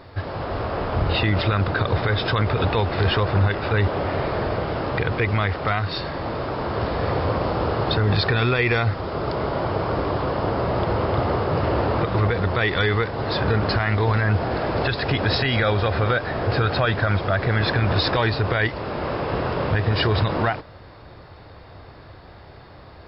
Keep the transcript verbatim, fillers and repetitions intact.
Huge lump of cuttlefish, try and put the dogfish off and hopefully get a big mouth bass. So we're just going to later put a bit of the bait over it so it doesn't tangle, and then just to keep the seagulls off of it until the tide comes back in, we're just going to disguise the bait, making sure it's not wrapped.